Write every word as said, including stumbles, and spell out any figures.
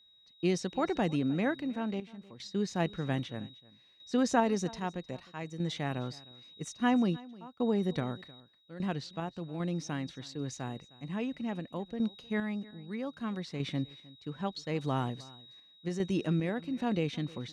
is supported by the American Foundation for Suicide Prevention. Suicide is a topic that hides in the shadows. It's time we talk away the dark, learn how to spot the warning signs for suicide, and how you can have an open, caring, real conversation to help save lives. Visit the American Foundation for